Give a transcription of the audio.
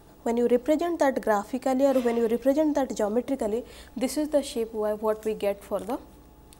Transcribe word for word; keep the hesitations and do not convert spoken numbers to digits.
When you represent that graphically or when you represent that geometrically, this is the shape what we get for the